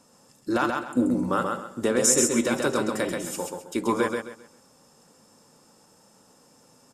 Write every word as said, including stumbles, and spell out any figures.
La umma deve essere guidata da un califfo che governa